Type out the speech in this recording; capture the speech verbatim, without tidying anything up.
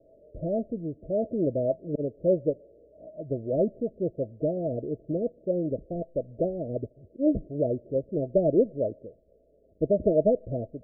passage is talking about when it says that the righteousness of God, it's not saying the fact that God is righteous. Now, God is righteous. But that's not what that passage